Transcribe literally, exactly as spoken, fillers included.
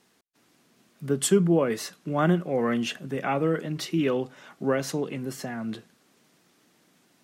The two boys, one in orange, the other in teal, wrestle in the sand.